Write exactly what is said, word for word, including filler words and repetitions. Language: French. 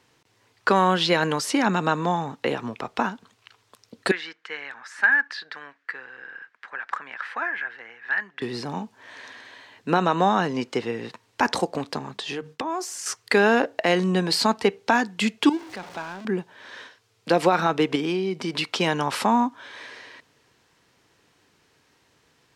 Quand j'ai annoncé à ma maman et à mon papa que j'étais enceinte, donc euh, pour la première fois, j'avais vingt-deux ans, ma maman, elle n'était pas trop contente. Je pense qu'elle ne me sentait pas du tout capable d'avoir un bébé, d'éduquer un enfant.